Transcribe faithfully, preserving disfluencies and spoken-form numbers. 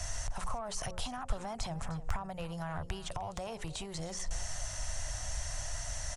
Of course, I cannot prevent him from promenading on our beach all day if he chooses.